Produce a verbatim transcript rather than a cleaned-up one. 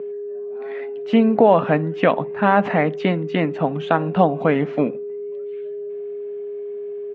经过很久，他才渐渐从伤痛恢复。